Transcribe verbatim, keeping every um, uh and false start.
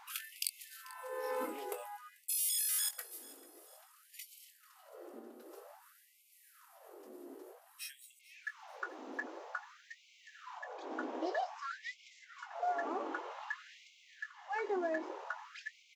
Where the